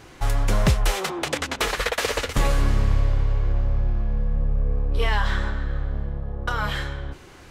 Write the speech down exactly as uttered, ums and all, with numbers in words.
Yeah. Uh.